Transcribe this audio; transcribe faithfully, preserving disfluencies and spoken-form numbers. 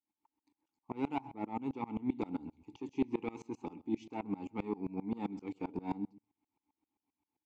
آیا رهبران جهانی می‌دانند که چه چیزی را سه سال پیش در مجمع عمومی امضا کرده‌اند؟